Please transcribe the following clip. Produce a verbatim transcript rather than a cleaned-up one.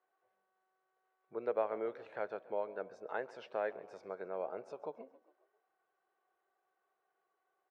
Wunderbare Möglichkeit, heute Morgen da ein bisschen einzusteigen und das mal genauer anzugucken.